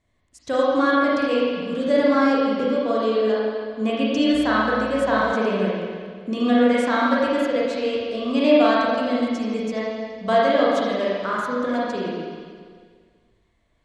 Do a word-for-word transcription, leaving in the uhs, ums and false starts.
Stock മാർക്കറ്റിലെ ഗുരുതരമായ ഇടിവ് പോലെയുള്ള നെഗറ്റീവ് സാമ്പത്തിക സാഹചര്യങ്ങൾ നിങ്ങളുടെ സാമ്പത്തിക സുരക്ഷയെ എങ്ങനെ ബാധിക്കുമെന്ന് ചിന്തിച്ച് ബദൽ ഓപ്ഷനുകൾ ആസൂത്രണം ചെയ്യും.